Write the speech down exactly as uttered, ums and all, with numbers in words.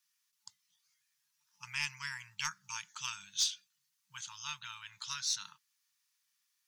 A man wearing dirt bike clothes with a logo in close-up.